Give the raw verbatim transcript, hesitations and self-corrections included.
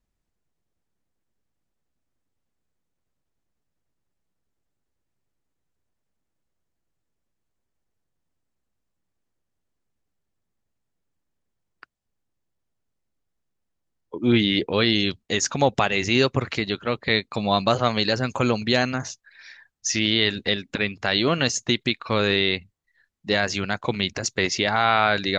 Uy, hoy es como parecido porque yo creo que como ambas familias son colombianas, sí, el, el treinta y uno es típico de, de así una comida especial,